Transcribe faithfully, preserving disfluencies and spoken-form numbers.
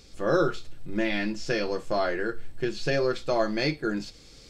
first manned sailor fighter, because Sailor Star Maker and